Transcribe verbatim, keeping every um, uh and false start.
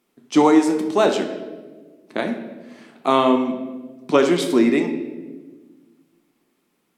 Joy isn't pleasure. Okay? Um, pleasure is fleeting.